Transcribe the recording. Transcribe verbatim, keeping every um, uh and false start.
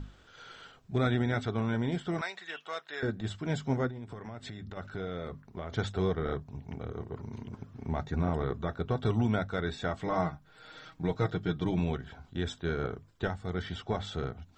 Bună dimineața, domnule ministru. Înainte de toate, dispuneți cumva de informații dacă la această oră matinală, dacă toată lumea care se afla blocată pe drumuri este teafără și scoasă